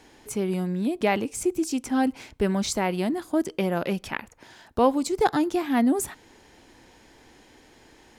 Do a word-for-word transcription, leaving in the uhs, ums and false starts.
اتریومی گلکسی دیجیتال به مشتریان خود ارائه کرد. با وجود آنکه هنوز